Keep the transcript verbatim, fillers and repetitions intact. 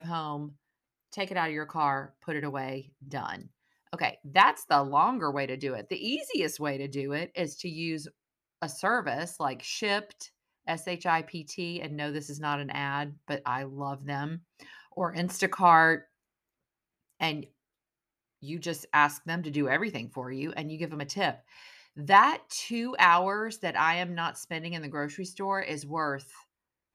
home, take it out of your car, put it away, done. Okay, that's the longer way to do it. The easiest way to do it is to use a service like Shipt, S H I P T, and no, this is not an ad, but I love them, or Instacart, and you just ask them to do everything for you and you give them a tip. That two hours that I am not spending in the grocery store is worth